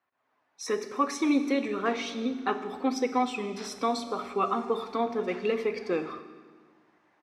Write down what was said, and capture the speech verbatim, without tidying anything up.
Cette proximité du rachis a pour conséquence une distance parfois importante avec l'effecteur.